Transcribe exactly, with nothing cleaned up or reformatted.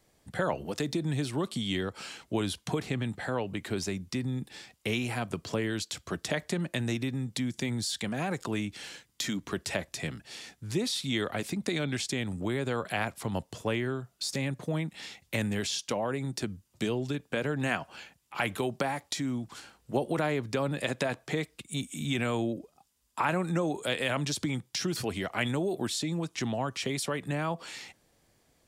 peril. What they did in his rookie year was put him in peril because they didn't, A, have the players to protect him, and they didn't do things schematically to protect him. This year, I think they understand where they're at from a player standpoint, and they're starting to build it better. Now, I go back to what would I have done at that pick? You know, I don't know, and I'm just being truthful here. I know what we're seeing with Ja'Marr Chase right now,